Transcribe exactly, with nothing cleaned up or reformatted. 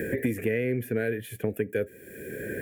these games, and I just don't think that